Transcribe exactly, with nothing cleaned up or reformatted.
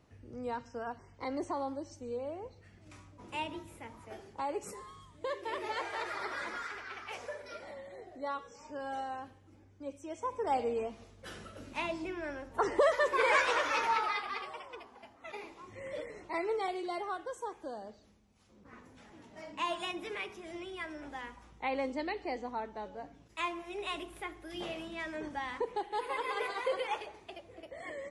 Yaxşı. Əmin salonda işləyir? Ərik satır. Ərik satır. Yaxşı. Neçəyə satır əriyi? əlli manat. Əmin ərikləri harada satır? Əyləncə mərkəzinin yanında. Əyləncə mərkəzi haradadır? Əmimin ərik satdığı yerin yanında.